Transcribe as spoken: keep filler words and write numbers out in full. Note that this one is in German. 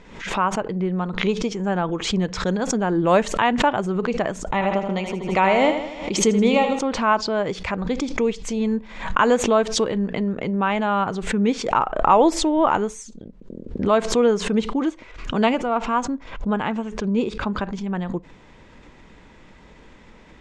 Phase hat, in denen man richtig in seiner Routine drin ist und da läuft es einfach, also wirklich, da ist einfach, dass man denkt, so geil, ich sehe mega Resultate, ich kann richtig durchziehen, alles läuft so in, in, in meiner, also für mich aus so, alles läuft so, dass es für mich gut ist. Und dann gibt es aber Phasen, wo man einfach sagt, so nee, ich komme gerade nicht in meine Routine.